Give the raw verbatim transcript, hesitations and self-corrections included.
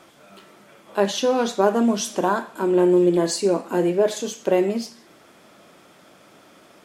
Això es va demostrar amb la nominació a diversos premis